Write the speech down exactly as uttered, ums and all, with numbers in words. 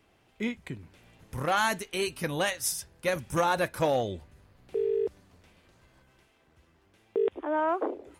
Aitken. Brad Aitken. Let's give Brad a call. Hello?